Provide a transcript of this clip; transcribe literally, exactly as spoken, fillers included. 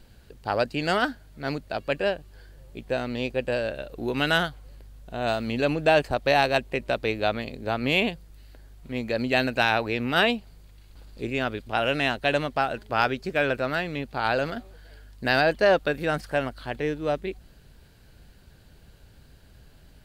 පවතිනවා. නමුත් අපට ඊට මේකට උවමනා මිල මුදල් සපයාගත්තෙත් අපේ ගමේ ගමේ මේ ගමි ජනතාවගෙන්මයි. ඉතින් අපි පරණ අකඩම පාවිච්චි කරලා තමයි මේ පාලම නැවත ප්‍රතිසංස්කරණ කටයුතු අපි